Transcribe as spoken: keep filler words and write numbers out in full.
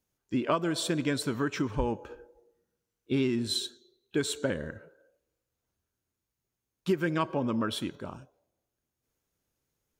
The other sin against the virtue of hope is despair, giving up on the mercy of God.